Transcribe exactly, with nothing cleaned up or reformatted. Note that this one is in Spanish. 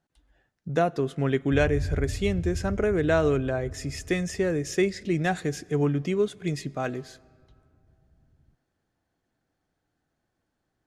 Datos moleculares recientes han revelado la existencia de seis linajes evolutivos principales.